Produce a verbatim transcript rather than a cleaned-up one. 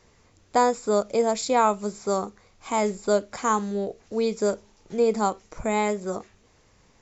Thus, it shelves has come with net price.